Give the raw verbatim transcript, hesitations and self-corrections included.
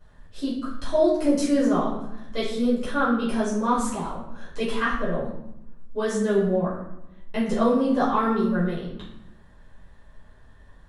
He told Kutuzov that he had come because Moscow, the capital, was no more, and only the army remained.